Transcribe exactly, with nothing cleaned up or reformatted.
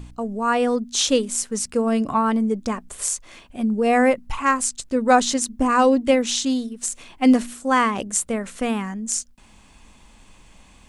A wild chase was going on in the depths, and where it passed the rushes bowed their sheaves, and the flags their fans.